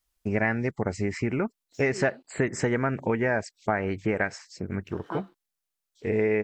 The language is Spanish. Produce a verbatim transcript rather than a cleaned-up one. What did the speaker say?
grande, por así decirlo. Eh, se, Sí, se- se llaman ollas paelleras, si no me equivoco. ajá, Eh,